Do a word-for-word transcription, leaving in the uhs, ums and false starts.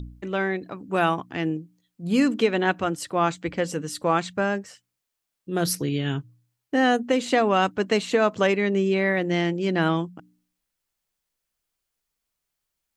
Learn well, and you've given up on squash because of the squash bugs? Mostly, yeah. Uh, they show up, but they show up later in the year, and then, you know,